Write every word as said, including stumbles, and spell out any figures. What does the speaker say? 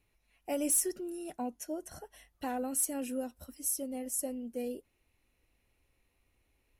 Elle est soutenue entre autres par l'ancien joueur professionnel Sunday.